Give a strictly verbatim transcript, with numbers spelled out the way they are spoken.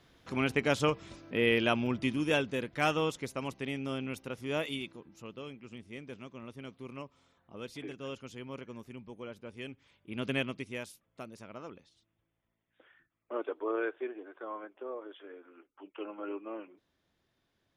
Como en este caso, eh, la multitud de altercados que estamos teniendo en nuestra ciudad y sobre todo incluso incidentes, ¿no?, con el ocio nocturno, a ver si entre todos conseguimos reconducir un poco la situación y no tener noticias tan desagradables. Bueno, te puedo decir que en este momento es el punto número uno en